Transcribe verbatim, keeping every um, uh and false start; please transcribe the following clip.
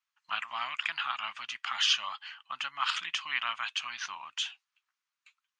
Mae'r wawr gynharaf wedi pasio, ond y machlud hwyraf eto i ddod.